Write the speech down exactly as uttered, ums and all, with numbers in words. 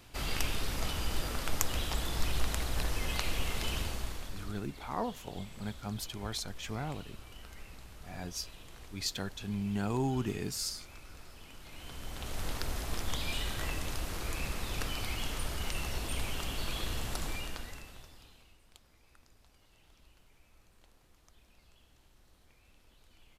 is really powerful when it comes to our sexuality. As we start to notice